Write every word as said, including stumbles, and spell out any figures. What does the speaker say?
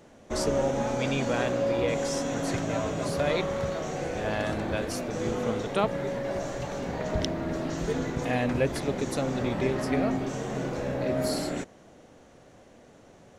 Maximum Minivan V X insignia on the side, and that's the view from the top. And let's look at some of the details here. It's